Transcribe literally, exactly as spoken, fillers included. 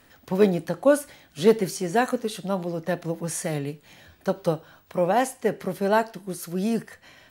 Повинні також вжити всі заходи, щоб нам було тепло в оселі. Тобто провести профілактику своїх